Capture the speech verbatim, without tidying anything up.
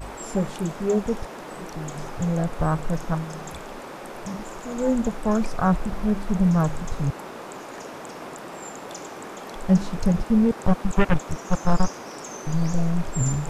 So she yielded and left off her tongue, considering the force offered her to the multitude. And she continued on the road to the